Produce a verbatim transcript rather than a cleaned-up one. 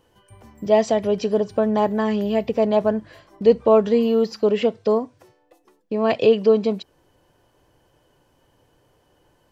जास्त आठवायची गरज पडणार नाही. ह्या ठिकाणी आपण दूध पावडरही यूज करू शकतो किंवा एक दोन चमचे